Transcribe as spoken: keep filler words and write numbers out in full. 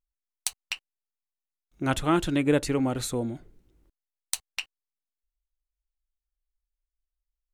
Ng'ato ka ng'ato nigi ratiro mar somo.